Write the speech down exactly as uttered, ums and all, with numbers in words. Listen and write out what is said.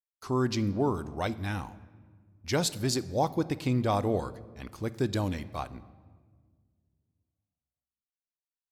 encouraging word right now. Just visit walk with the king dot org and click the donate button.